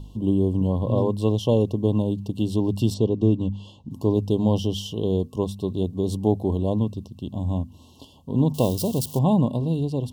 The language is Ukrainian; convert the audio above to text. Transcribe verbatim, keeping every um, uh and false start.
блює в нього, а от залишає тебе на такій золотій середині, коли ти можеш просто якби збоку глянути, такий, ага. Ну так, зараз погано, але я зараз